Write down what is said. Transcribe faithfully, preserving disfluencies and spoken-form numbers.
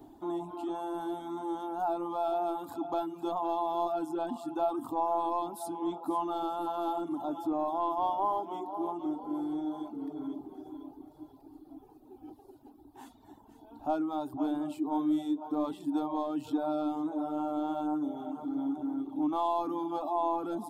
که هر وقت بنده ها ازش درخواست میکنن عطا میکنه، هر وقت بهش امید داشته باشن اونا رو به آرزوی